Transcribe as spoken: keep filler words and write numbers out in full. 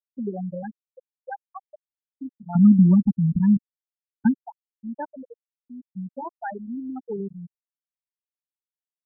sembilan belas selama dua pekan terakhir. Angka angka penerimaan mencapai lima puluh ribu.